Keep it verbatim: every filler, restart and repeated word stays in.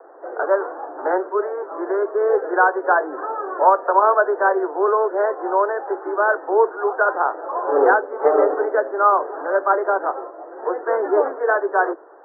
अगर मैनपुरी जिले के जिलाधिकारी और तमाम अधिकारी वो लोग हैं जिन्होंने पिछली बार वोट लूटा था, याद कीजिए मैनपुरी का चुनाव नगर पालिका था, उसमें यही जिलाधिकारी